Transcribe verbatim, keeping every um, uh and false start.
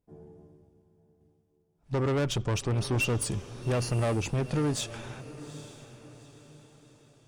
Dobro večer, poštovani slušalci. Ja sam Radoš Mitrović.